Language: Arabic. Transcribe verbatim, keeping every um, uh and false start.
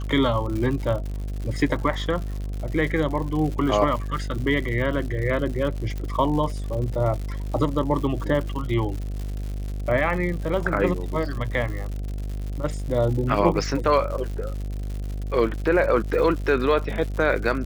مشكلة أو اللي أنت نفسيتك وحشة، هتلاقي كده برضو كل شوية اه أفكار سلبية جايالك جايالك جايالك مش بتخلص، فأنت هتفضل برضو مكتئب طول اليوم. فيعني أنت لازم لازم ايوه تغير بس المكان يعني. بس ده ده من اه وجهة بس انت نظري. قلت قلت لك قلت قلت دلوقتي حته جامده